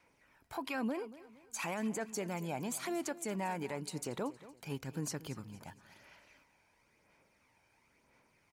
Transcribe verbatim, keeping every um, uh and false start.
폭염은 자연적 재난이 아닌 사회적 재난이란 주제로 데이터 분석해봅니다.